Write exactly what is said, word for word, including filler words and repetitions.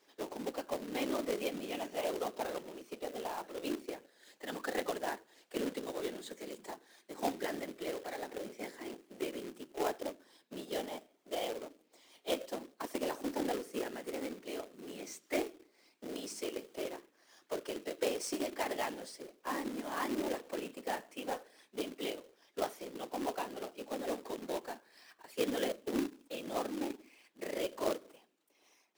Los convoca con menos de diez millones de euros para los municipios de la provincia. Tenemos que recordar que el último gobierno socialista dejó un plan de empleo para la provincia de Jaén de veinticuatro millones de euros. Esto hace que la Junta de Andalucía en materia de empleo ni esté ni se le espera, porque el P P sigue cargándose año a año las políticas activas de empleo. Lo hace no convocándolos y cuando los convoca, haciéndole un enorme recorte.